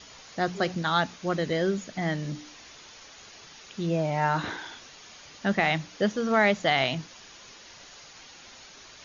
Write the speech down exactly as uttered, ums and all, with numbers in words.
that's like not what it is, and yeah. Okay, this is where I say